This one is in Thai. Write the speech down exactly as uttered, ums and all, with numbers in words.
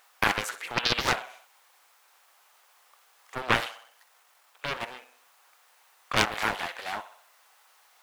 อ่านหนังสือพิมพ์วันนี้แบบรู้ไหมเรื่องนั้นกลายเป็นข่าวใหญ่ไปแล้ว